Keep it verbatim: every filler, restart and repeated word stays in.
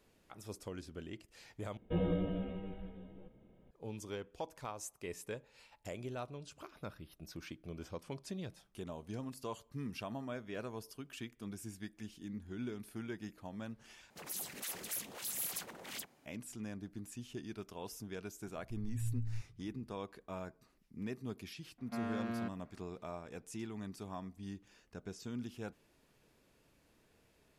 ganz was Tolles überlegt. Wir haben unsere Podcast-Gäste eingeladen, uns Sprachnachrichten zu schicken und es hat funktioniert. Genau, wir haben uns gedacht, hm, schauen wir mal, wer da was zurückschickt und es ist wirklich in Hülle und Fülle gekommen. Einzelne, und ich bin sicher, ihr da draußen werdet das auch genießen, jeden Tag äh, nicht nur Geschichten zu hören, sondern ein bisschen äh, Erzählungen zu haben, wie der persönliche